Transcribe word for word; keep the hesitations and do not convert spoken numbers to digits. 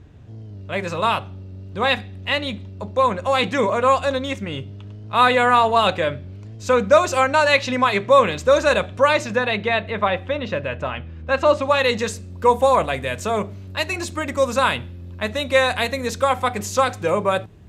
I like this a lot. Do I have any opponent? Oh, I do. Oh, they're all underneath me. Oh, you're all welcome. So those are not actually my opponents. Those are the prizes that I get if I finish at that time. That's also why they just go forward like that. So I think this is a pretty cool design. I think uh, I think this car fucking sucks though, but